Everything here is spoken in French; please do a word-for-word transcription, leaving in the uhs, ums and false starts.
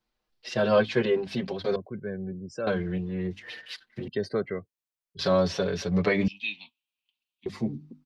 Si à l'heure actuelle, il y a une fille pour se mettre en couple et elle me dit ça, je lui dis je lui dis: «Casse-toi», tu vois? Ça ça ça peut pas exister ça. C'est fou.